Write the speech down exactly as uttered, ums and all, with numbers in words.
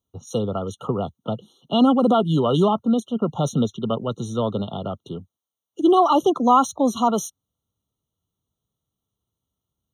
say that I was correct. But, Anna, what about you? Are you optimistic or pessimistic about what this is all going to add up to? You know, I think law schools have a